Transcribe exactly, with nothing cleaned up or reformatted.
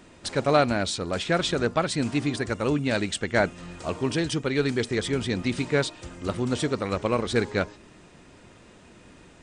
Catalanes, la xarxa de parcs científics de Catalunya, l'IXPECAT, el Consell Superior d'Investigacions Científiques, la Fundació Catalana per la Recerca